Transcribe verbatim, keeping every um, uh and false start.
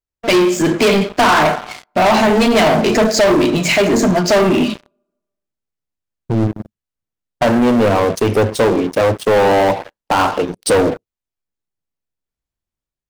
杯子变大，然后他念了一个咒语，你猜是什么咒语？嗯，他念了这个咒语叫做大悲咒。